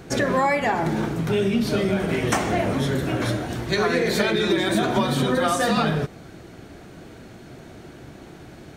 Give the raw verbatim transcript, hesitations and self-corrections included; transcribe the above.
Mister Reuter. Yeah, he's saying that. Hey, I need to answer questions outside.